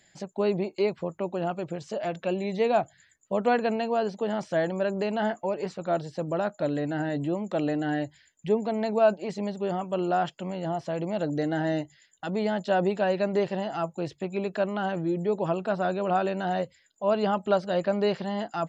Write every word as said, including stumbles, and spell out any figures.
से कोई भी एक फ़ोटो को यहाँ पे फिर से ऐड कर लीजिएगा। फ़ोटो ऐड करने के बाद इसको यहाँ साइड में रख देना है और इस प्रकार से इसे बड़ा कर लेना है, जूम कर लेना है। जूम करने के बाद इस इमेज को यहाँ पर लास्ट में यहाँ साइड में रख देना है। अभी यहाँ चाबी का आइकन देख रहे हैं, आपको इस पर क्लिक करना है। वीडियो को हल्का सा आगे बढ़ा लेना है और यहाँ प्लस का आइकन देख रहे हैं, आप